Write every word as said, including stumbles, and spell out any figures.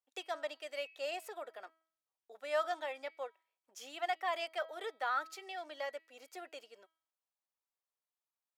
T കമ്പനിക്കെതിരെ case കൊടുക്കണം. ഉപയോഗം കഴിഞ്ഞപ്പോൾ ജീവനക്കാരെയൊക്കെ ഒരു ദാക്ഷിണ്യവുമില്ലാതെ പിരിച്ചുവിട്ടിരിക്കുന്നു.